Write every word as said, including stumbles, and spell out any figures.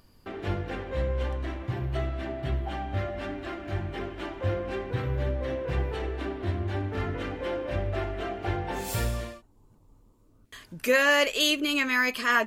Good evening, America.